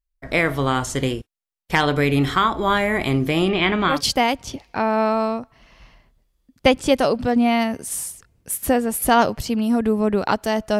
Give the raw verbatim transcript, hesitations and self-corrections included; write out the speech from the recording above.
air velocity, calibrating hot wire and vein anemometer. Proč teď? Uh, teď je to úplně z, z zcela upřímného důvodu a to je to,